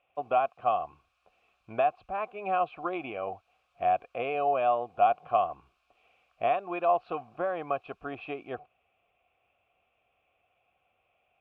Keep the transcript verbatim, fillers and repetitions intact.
dot com. That's Packing House Radio at A O L dot com. And we'd also very much appreciate your